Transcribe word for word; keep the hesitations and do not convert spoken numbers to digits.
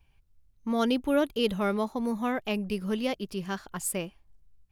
মণিপুৰত এই ধৰ্মসমূহৰ এক দীঘলীয়া ইতিহাস আছে।